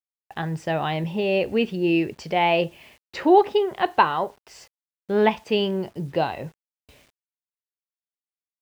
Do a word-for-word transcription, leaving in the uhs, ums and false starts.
And so I am here with you today talking about letting go.